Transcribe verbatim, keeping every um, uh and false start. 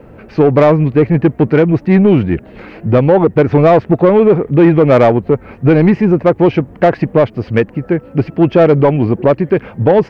съобразно техните потребности и нужди. Да могат персонал спокойно да, да идва на работа, да не мисли за това какво ще, как си плаща сметките, да си получава редовно заплатите, болницата